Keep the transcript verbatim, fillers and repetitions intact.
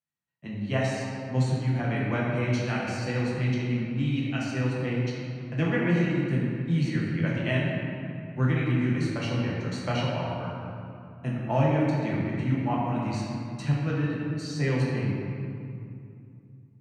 And yes, most of you have a web page, not a sales page, and you need a sales page. And then we're going to make it even easier for you. At the end, we're going to give you a special gift or a special offer. And all you have to do, if you want one of these templated sales pages,